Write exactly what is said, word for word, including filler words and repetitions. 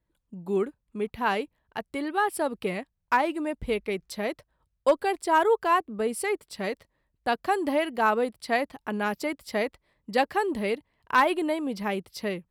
गुड़, मिठाई आ तिलबा सबकेँ आगिमे फेकैत छथि, ओकर चारूकात बैसैत छथि, तखन धरि गाबैत छथि आ नचैत छथि जखन धरि आगि नहि मिझाइत छै।